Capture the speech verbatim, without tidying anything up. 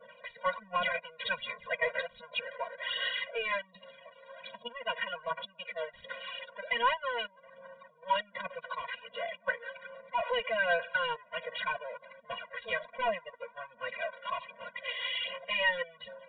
there's sparkling water, I mean, there's no chance. Like, I, that's not serious water. And I think I got kind of lucky because, and I'm a one cup of coffee a day. Right. Not like a, um, like a travel mug. So yeah. It's probably a little bit more than like a coffee mug. And